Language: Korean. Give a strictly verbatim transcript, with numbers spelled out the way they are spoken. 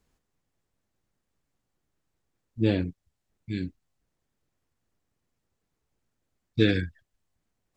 네, 네, 네.